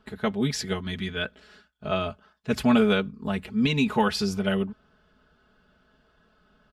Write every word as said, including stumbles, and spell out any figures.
a couple weeks ago, maybe that uh, that's one of the like mini courses that I would